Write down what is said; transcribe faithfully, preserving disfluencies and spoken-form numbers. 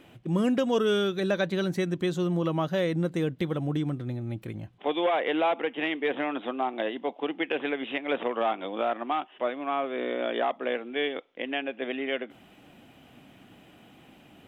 மீண்டும் ஒரு எல்லா கட்சிகளும் சேர்ந்து பேசுவதன் மூலமாக என்னத்தை எட்டிவிட முடியும் என்று நீங்க நினைக்கிறீங்க? பொதுவா எல்லா பிரச்சனையும் பேசணும்னு சொன்னாங்க. இப்ப குறிப்பிட்ட சில விஷயங்களை சொல்றாங்க. உதாரணமா பதிமூணாவது யாப்ல இருந்து என்னென்னத்தை வெளியில எடுக்க